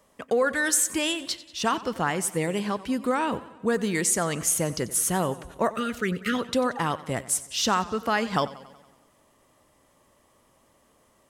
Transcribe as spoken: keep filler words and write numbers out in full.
Order a stage? Shopify's there to help you grow. Whether you're selling scented soap or offering outdoor outfits, Shopify helps.